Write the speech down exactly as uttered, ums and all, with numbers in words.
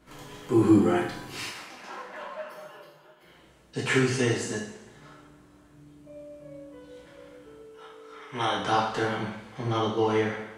Boo-hoo, right? The truth is that I'm not a doctor, I'm, I'm not a lawyer.